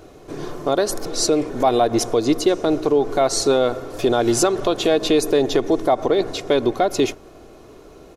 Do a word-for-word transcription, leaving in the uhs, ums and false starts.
În rest, sunt bani la dispoziție pentru ca să finalizăm tot ceea ce este început ca proiect și pe educație și